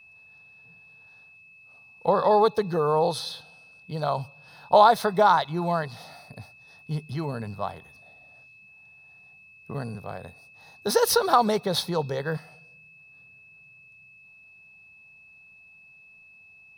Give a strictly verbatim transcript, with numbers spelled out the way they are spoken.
Or, or with the girls, you know, oh, I forgot, you weren't, you, you weren't invited. You weren't invited. Does that somehow make us feel bigger?